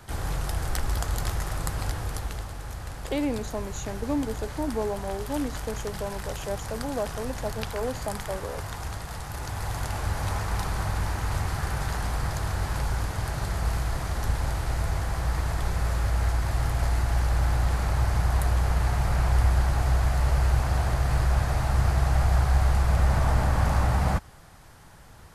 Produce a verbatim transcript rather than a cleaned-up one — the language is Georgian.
ყირიმის ომის შემდგომ რუსეთმა ბოლო მოუღო მის ქვეშევრდომობაში არსებულ დასავლეთ საქართველოს სამთავროებს.